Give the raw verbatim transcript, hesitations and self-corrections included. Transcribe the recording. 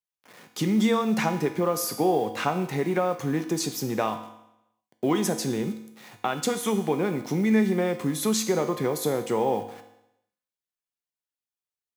김기현 당대표라 쓰고 당대리라 불릴 듯 싶습니다. 오이사칠님, 안철수 후보는 국민의힘의 불쏘시개라도 되었어야죠.